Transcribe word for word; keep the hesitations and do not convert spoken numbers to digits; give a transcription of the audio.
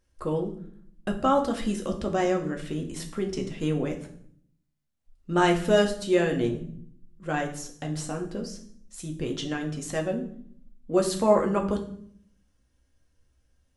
Cole, a part of his autobiography, is printed herewith. My first yearning, writes M. Santos, see page ninety-seven, was for an opportunity